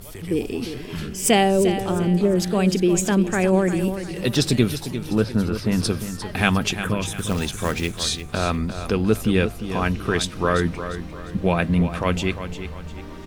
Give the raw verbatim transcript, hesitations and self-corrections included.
be. So um, there's going to be some priority. Just to give listeners a sense of how much it costs for some of these projects, um, the Lithia Pinecrest Road widening project